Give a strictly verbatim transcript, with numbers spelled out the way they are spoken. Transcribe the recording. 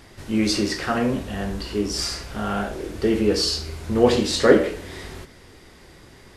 use his cunning and his uh, devious, naughty streak